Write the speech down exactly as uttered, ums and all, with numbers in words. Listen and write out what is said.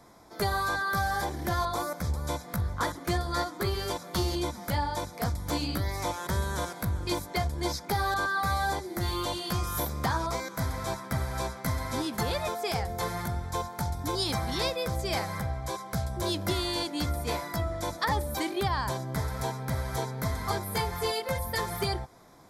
Коралл от головы и до копыт, без пятнышка не стал. Не верите? Не верите? Не верите, а зря. Он с интересом в зеркало